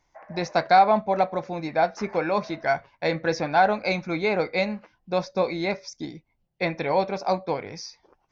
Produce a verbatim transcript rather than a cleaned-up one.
Destacaban por la profundidad psicológica e impresionaron e influyeron en Dostoievski, entre otros autores.